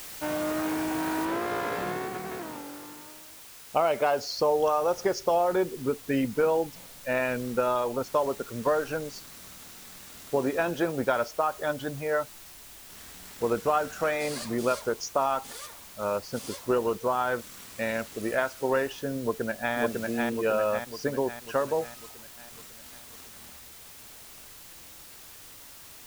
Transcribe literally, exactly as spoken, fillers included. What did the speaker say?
All right, guys, so uh, let's get started with the build, and uh, we're going to start with the conversions. For the engine, we got a stock engine here. For the drivetrain, we left it stock uh, since it's rear-wheel drive. And for the aspiration, we're going to add a uh, single turbo.